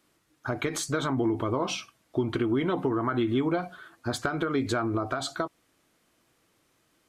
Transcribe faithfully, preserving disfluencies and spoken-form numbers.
Aquests desenvolupadors, contribuint al programari lliure, estan realitzant la tasca